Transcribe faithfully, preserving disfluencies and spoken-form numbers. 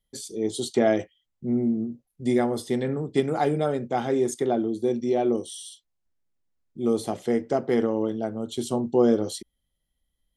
esos que hay, digamos, tienen, tienen, hay una ventaja y es que la luz del día los, los afecta, pero en la noche son poderosos.